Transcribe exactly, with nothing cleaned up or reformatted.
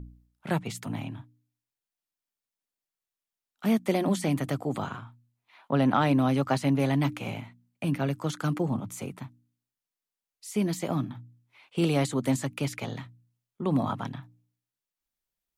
rapistuneina. Ajattelen usein tätä kuvaa. Olen ainoa, joka sen vielä näkee, enkä ole koskaan puhunut siitä. Siinä se on, hiljaisuutensa keskellä, lumoavana.